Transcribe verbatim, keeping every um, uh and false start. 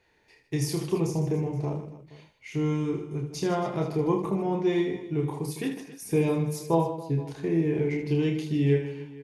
et surtout la santé mentale. Je tiens à te recommander le CrossFit. C'est un sport qui est très, heu, je dirais qui est